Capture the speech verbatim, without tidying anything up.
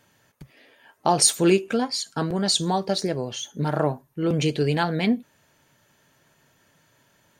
Els fol·licles amb unes moltes llavors, marró, longitudinalment